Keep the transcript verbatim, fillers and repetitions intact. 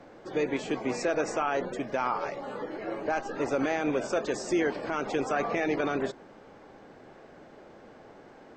This baby should be set aside to die. That is a man with such a seared conscience, I can't even understand.